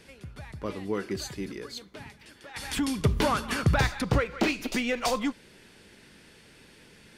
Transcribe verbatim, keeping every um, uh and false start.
but the work is tedious. To the front, back to break beats, being all you